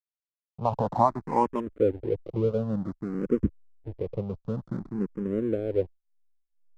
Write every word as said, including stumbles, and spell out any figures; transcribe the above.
nach der Tagesordnung werden wir Clearing und da können wir international Lage